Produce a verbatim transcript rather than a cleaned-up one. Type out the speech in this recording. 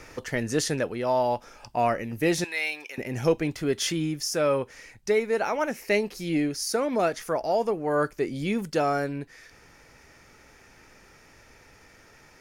transition that we all are envisioning and, and hoping to achieve. So, David, I want to thank you so much for all the work that you've done